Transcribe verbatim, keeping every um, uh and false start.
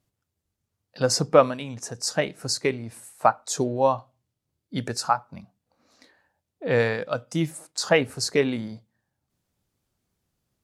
eller så bør man egentlig tage tre forskellige faktorer i betragtning. Øh, og de tre forskellige